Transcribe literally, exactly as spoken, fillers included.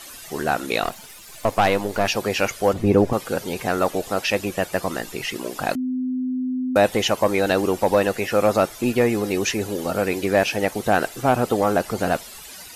hullám miatt. A pályamunkások és a sportbírók a környéken lakóknak segítettek a mentési munkák. És a Kamion Európa bajnoki sorozat így a júniusi hungaroringi versenyek után várhatóan legközelebb